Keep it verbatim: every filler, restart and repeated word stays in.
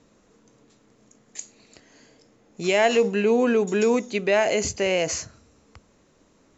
я люблю люблю тебя стс